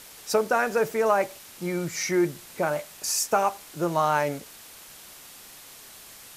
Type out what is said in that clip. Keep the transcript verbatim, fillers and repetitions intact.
Sometimes I feel like you should kind of stop the line